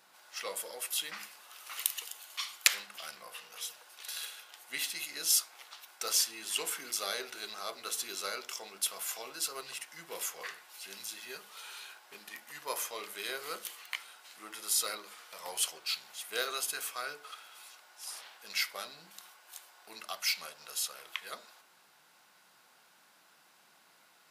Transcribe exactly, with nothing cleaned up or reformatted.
Schlaufe aufziehen und einlaufen lassen. Wichtig ist, dass Sie so viel Seil drin haben, dass die Seiltrommel zwar voll ist, aber nicht übervoll. Sehen Sie hier, wenn die übervoll wäre, würde das Seil rausrutschen. Wäre das der Fall, entspannen und abschneiden das Seil. Ja?